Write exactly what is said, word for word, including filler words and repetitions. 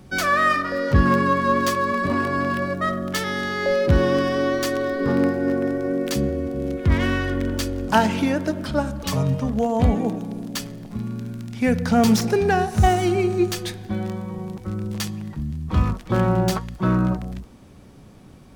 I hear the clock on the wall. Here comes the night.